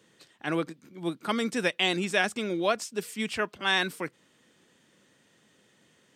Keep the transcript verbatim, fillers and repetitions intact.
And we're, we're coming to the end. He's asking, what's the future plan for